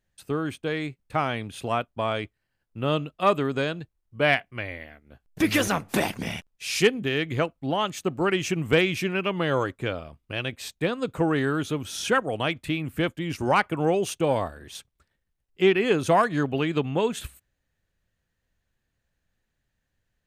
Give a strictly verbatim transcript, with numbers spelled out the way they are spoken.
Thursday time slot by none other than Batman. Because I'm Batman. Shindig helped launch the British invasion in America and extend the careers of several nineteen fifties rock and roll stars. It is arguably the most